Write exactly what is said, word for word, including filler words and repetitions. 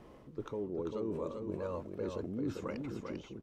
The Cold War is over. We now face a new threat,